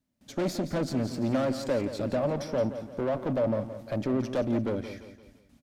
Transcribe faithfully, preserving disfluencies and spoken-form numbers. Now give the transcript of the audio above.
Recent presidents of the United States are Donald Trump, Barack Obama, and George W. Bush.